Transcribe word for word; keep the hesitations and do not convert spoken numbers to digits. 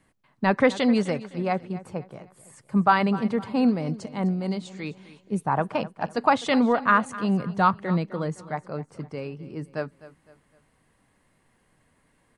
Now, Christian music, V I P tickets, combining entertainment and ministry, is that okay? That's the question we're asking Doctor Nicholas Greco today. He is the